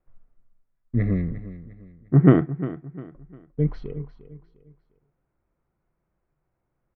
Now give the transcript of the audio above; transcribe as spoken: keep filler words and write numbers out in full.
Mm-hmm. Mm-hmm. I think so.